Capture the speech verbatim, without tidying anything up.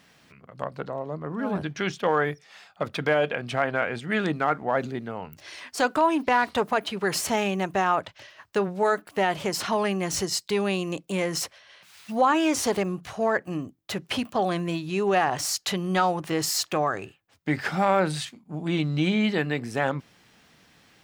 about the Dalai Lama. Really, oh. the true story of Tibet and China is really not widely known. So going back to what you were saying about the work that His Holiness is doing is, why is it important to people in the U S to know this story? Because we need an example